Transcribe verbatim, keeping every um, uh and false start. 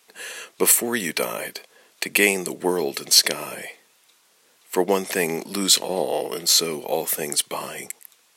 before you died, to gain the world and sky. For one thing, lose all, and so all things buying.